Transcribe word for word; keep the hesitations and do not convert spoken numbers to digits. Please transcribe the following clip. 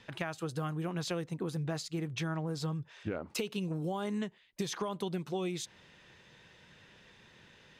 podcast was done. We don't necessarily think it was investigative journalism. Yeah. Taking one disgruntled employee.